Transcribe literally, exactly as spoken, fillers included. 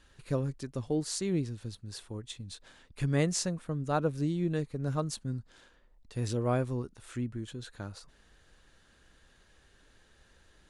He collected the whole series of his misfortunes, commencing from that of the eunuch and the huntsman to his arrival at the freebooter's castle.